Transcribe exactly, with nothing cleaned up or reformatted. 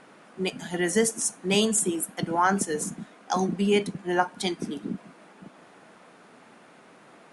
resists Nancy's advances, albeit reluctantly.